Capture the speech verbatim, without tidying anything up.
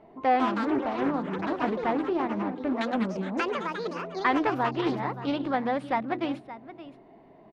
தரணும் தரணும் அப்படின்னா அது கல்வியால மட்டும்தாங்க முடியும். அந்த வகையில இன்னைக்கு வந்து சர்வதேச சர்வதேச